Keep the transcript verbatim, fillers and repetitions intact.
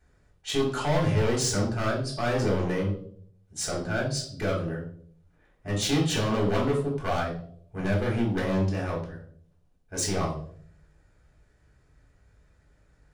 She called Harry sometimes by his own name, and sometimes Governor, and she had shown a wonderful pride whenever he ran to help her, as he often